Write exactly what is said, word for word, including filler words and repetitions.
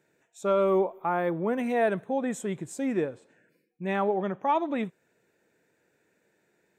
So I went ahead and pulled these so you could see this. Now what we're going to probably